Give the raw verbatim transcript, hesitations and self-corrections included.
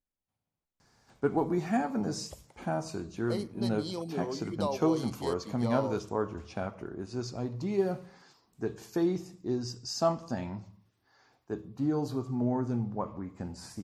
But what we have in this passage, or in the texts that have been chosen for us coming out of this larger chapter, is this idea that faith is something that deals with more than what we can see.